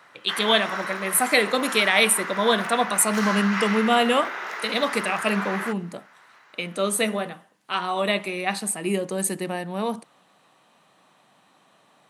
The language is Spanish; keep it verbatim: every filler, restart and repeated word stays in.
Y que bueno, como que el mensaje del cómic era ese, como bueno, estamos pasando un momento muy malo, tenemos que trabajar en conjunto. Entonces, bueno, ahora que haya salido todo ese tema de nuevo,